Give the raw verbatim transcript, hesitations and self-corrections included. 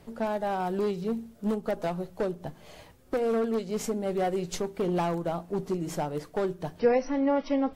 Cara, Luigi nunca trajo escolta, pero Luigi sí me había dicho que Laura utilizaba escolta. Yo esa noche no